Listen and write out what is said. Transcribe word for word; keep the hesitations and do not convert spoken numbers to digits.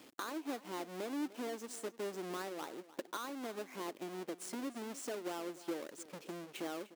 I have had many pairs of slippers in my life, but I never had any that suited me so well as yours," continued Joe.